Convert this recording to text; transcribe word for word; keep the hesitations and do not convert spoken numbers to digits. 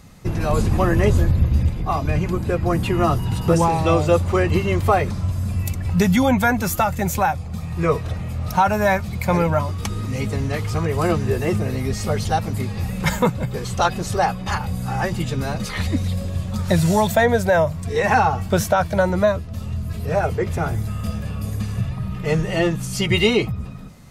I was the corner Nathan. Oh man, he whipped that boy in two rounds. Busted wow. his nose up, quit. He didn't even fight. Did you invent the Stockton slap? No. How did that come I, around? Nathan, somebody, one of them did. Nathan, and he just started slapping people. The Stockton slap. Ah, I didn't teach him that. It's world famous now. Yeah. Put Stockton on the map. Yeah, big time. And and C B D.